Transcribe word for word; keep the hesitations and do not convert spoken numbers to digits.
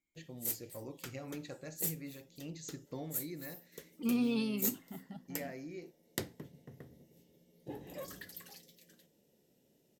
como você falou, que realmente até cerveja quente se toma aí, né? E, e aí...